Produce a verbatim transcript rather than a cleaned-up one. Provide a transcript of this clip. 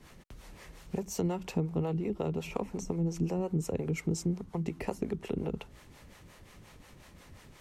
Letzte Nacht haben Randalierer das Schaufenster meines Ladens eingeschmissen und die Kasse geplündert.